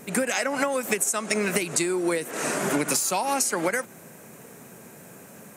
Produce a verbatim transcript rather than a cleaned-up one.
Good. I don't know if it's something that they do with with the sauce or whatever.